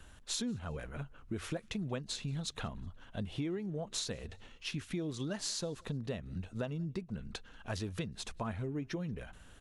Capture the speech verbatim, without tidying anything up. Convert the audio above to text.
Soon, however, reflecting whence he has come, and hearing what's said, she feels less self-condemned than indignant, as evinced by her rejoinder.